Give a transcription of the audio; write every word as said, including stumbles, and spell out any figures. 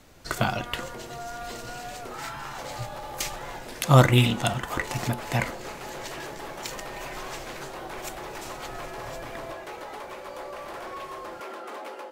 kvält. Arilvärld var det med per.